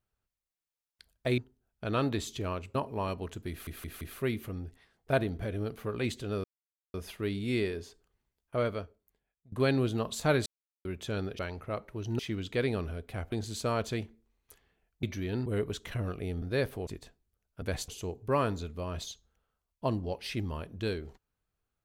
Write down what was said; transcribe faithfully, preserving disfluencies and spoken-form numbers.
A, an undischarged not liable to be free from that impediment for at least another three years. However, Gwen was not satisfied with the return that bankrupt was not she was getting on her capital society, Adrian, where it was currently in, therefore it, and best sought Brian's advice on what she might do.